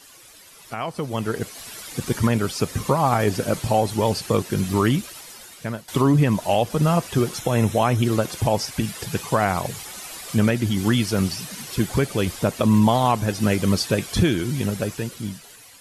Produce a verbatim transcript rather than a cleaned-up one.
I also wonder if, if the commander's surprise at Paul's well-spoken Greek kind of threw him off enough to explain why he lets Paul speak to the crowd. You know, maybe he reasons too quickly that the mob has made a mistake too. You know, they think he